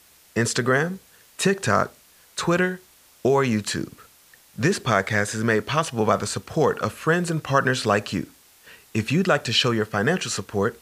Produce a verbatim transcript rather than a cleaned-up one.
Instagram, TikTok, Twitter, or YouTube. This podcast is made possible by the support of friends and partners like you. If you'd like to show your financial support,